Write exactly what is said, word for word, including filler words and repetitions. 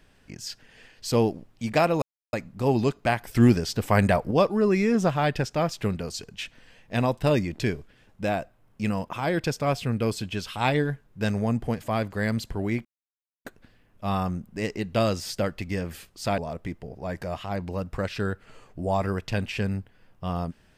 So you got to like, like go look back through this to find out what really is a high testosterone dosage. And I'll tell you too that, you know, higher testosterone dosage is higher than one point five grams per week. Um, it, it does start to give side a lot of people like a high blood pressure, water retention, um,